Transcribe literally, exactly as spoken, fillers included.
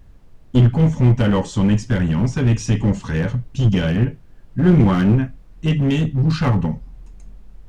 Il confronte alors son expérience avec ses confrères Pigalle, Lemoine, Edmé Bouchardon.